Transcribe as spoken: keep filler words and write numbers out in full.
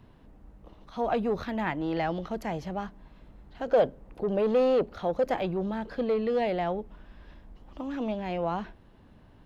เขาอายุขนาดนี้แล้วมึงเข้าใจใช่ปะถ้าเกิดกูไม่รีบเขาก็จะอายุมากขึ้นเรื่อยๆแล้วต้องทำยังไงวะ